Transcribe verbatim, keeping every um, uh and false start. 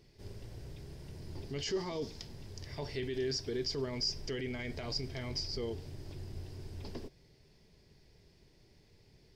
I'm not sure how how heavy it is, but it's around thirty-nine thousand pounds, so